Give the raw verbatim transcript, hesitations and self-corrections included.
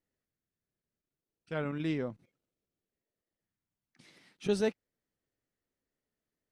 Claro, un lío. Yo sé